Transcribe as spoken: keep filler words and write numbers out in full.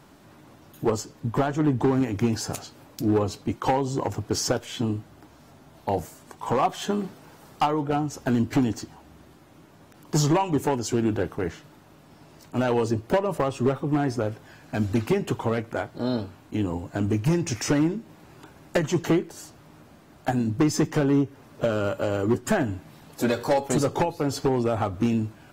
was gradually going against us was because of the perception of corruption, arrogance, and impunity. This is long before this radio declaration. And it was important for us to recognize that and begin to correct that, mm. you know, and begin to train, educate, and basically uh, uh, return to the core principles, to the core principles that have been